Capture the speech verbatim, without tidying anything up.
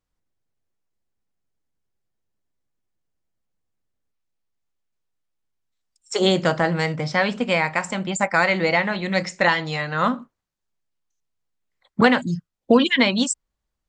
Sí, totalmente. Ya viste que acá se empieza a acabar el verano y uno extraña, ¿no? Bueno, y julio en Ibiza.